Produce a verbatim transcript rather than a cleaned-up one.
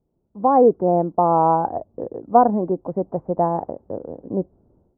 vaikeampaa, varsinkin kun sitten sitä